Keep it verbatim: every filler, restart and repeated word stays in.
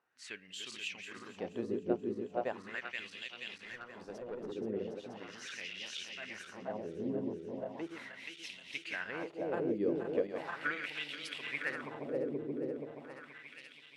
Seule une solution politique deux États permet les exploitations légitimes israéliennes déclarées à New York. Le Premier ministre britannique